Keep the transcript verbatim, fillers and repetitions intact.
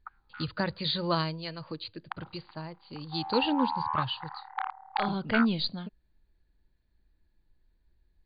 И в карте желаний она хочет это прописать. Ей тоже нужно спрашивать? А, конечно.